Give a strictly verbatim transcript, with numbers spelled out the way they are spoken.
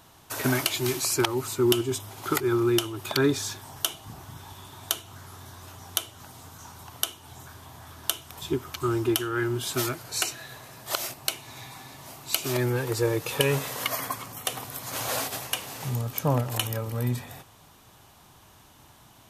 connection itself, so we'll just put the other lead on the case. two point nine gigaohms, so that's saying that is okay. And we'll try it on the other lead.